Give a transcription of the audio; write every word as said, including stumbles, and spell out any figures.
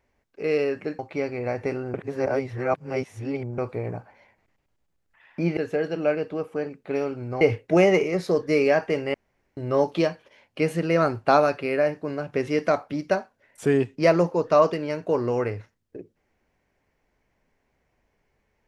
eh, del Nokia, que era este, el que se era más slim, lo que era. Y el tercer celular que tuve fue el, creo, el Nokia. Después de eso llegué a tener un Nokia que se levantaba, que era con una especie de tapita Sí. y a los costados tenían colores.